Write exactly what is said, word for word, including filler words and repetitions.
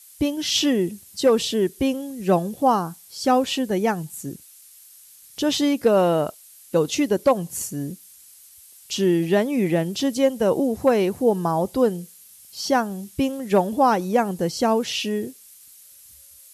冰释就是冰融化消失的样子，这是一个有趣的动词，指人与人之间的误会或矛盾像冰融化一样的消失。